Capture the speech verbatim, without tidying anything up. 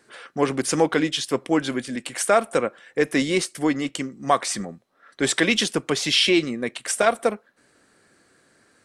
Может быть, само количество пользователей Kickstarter – это и есть твой некий максимум. То есть количество посещений на Kickstarter